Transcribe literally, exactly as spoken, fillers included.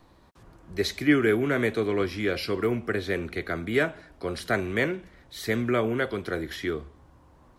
Descriure una metodologia sobre un present que canvia constantment sembla una contradicció.